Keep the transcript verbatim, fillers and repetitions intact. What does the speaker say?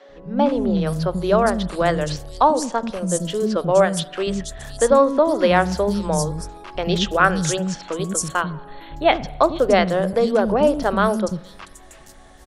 Many millions of the orange dwellers, all sucking the juice of orange trees, that although they are so small, and each one drinks so little sap, yet altogether they do a great amount of